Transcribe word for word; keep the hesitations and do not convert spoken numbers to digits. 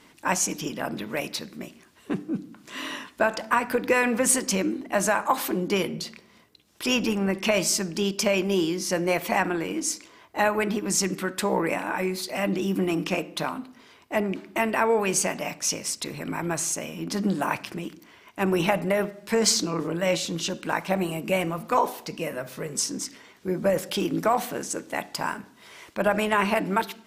I said he'd underrated me. But I could go and visit him, as I often did, pleading the case of detainees and their families uh, when he was in Pretoria I used, and even in Cape Town. And, and I always had access to him, I must say. He didn't like me. And we had no personal relationship like having a game of golf together, for instance. We were both keen golfers at that time. But I mean, I had much